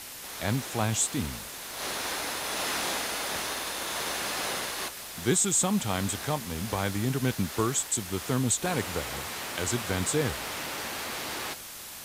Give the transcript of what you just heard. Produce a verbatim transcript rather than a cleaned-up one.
and flash steam. This is sometimes accompanied by the intermittent bursts of the thermostatic valve as it vents air.